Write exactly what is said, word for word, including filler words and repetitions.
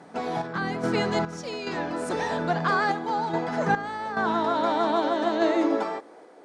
I feel the tears, but I won't cry.